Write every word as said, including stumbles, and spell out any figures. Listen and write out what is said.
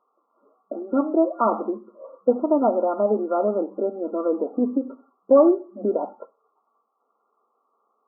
El nombre Albrecht es un anagrama derivado del premio Nobel de Física Paul Dirac.